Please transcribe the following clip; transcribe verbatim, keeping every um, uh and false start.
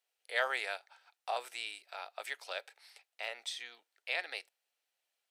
area of the uh, of your clip and to animate